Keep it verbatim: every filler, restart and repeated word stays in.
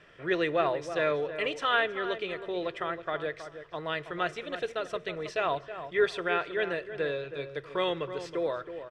really well. So anytime you're looking at cool electronic projects online from us, even if it's not something we sell, you're surround you're in the, the, the, the Chrome of the store.